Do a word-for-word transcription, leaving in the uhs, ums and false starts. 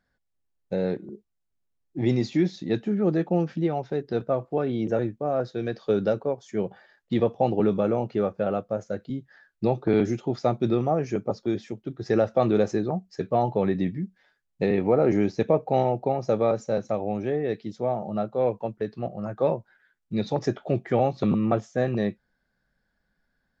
Euh, Vinicius, il y a toujours des conflits en fait. Parfois, ils n'arrivent pas à se mettre d'accord sur qui va prendre le ballon, qui va faire la passe à qui. Donc, euh, je trouve ça un peu dommage parce que surtout que c'est la fin de la saison, c'est pas encore les débuts. Et voilà, je ne sais pas quand, quand ça va s'a- s'arranger, qu'ils soient en accord, complètement en accord. Une sorte de cette concurrence malsaine